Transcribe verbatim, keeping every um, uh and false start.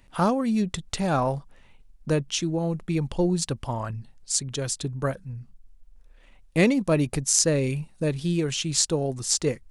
How are you to tell that you won't be imposed upon? Suggested Breton. Anybody could say that he or she stole the stick,